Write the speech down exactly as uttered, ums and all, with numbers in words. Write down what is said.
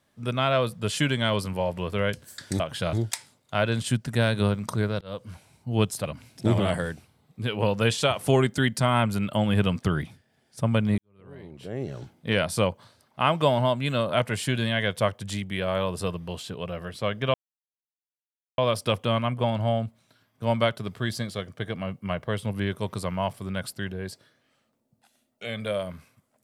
the night I was the shooting I was involved with, right? Stock shot. Mm-hmm. I didn't shoot the guy. Go ahead and clear that up. Wood stun him. That's not mm-hmm. what I heard. Well, they shot forty-three times and only hit him three. Somebody needs to go to the range. Oh, damn. Yeah, so I'm going home. You know, after shooting, I got to talk to G B I, all this other bullshit, whatever. So I get all, all that stuff done. I'm going home, going back to the precinct so I can pick up my, my personal vehicle because I'm off for the next three days. And um,